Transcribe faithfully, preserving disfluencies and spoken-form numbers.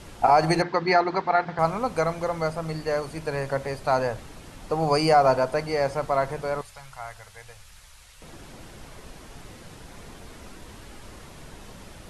आज भी जब कभी आलू का पराठा खाना ना, गरम गरम वैसा मिल जाए, उसी तरह का टेस्ट आ जाए, तो वो वही याद आ जाता है कि ऐसा पराठे तो यार उस टाइम खाया करते थे।